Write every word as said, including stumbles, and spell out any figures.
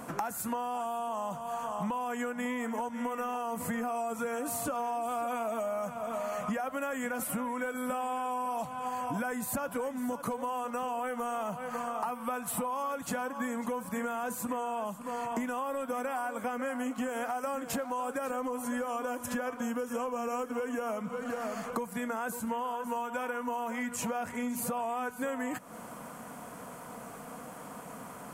اسمع ما ينيم أمنا في هذه الساعة يا ابني رسول الله لیست امکما نائمه. اول سوال کردیم گفتیم اسما اینا رو داره علقمه میگه الان که مادرم رو زیارت کردی بذار برات بگم. گفتیم اسما مادر ما هیچ وقت این ساعت نمی